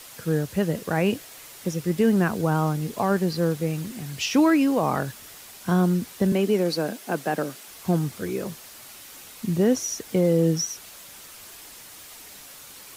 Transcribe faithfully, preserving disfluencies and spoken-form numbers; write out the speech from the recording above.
career pivot, right? Because if you're doing that well and you are deserving, and I'm sure you are, um, then maybe there's a, a better home for you. This is